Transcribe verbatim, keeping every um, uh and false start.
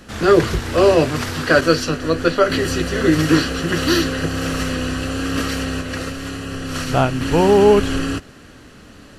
No. Oh, fuck, I just, what the fuck is he doing? Landboard.